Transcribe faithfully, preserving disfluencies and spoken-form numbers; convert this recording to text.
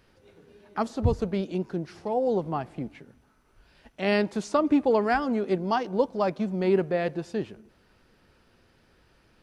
I'm supposed to be in control of my future. And to some people around you, it might look like you've made a bad decision.